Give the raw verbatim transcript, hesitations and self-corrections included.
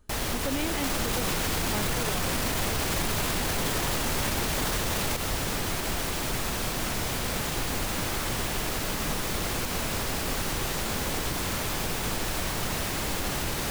As the man entered the room, Marshall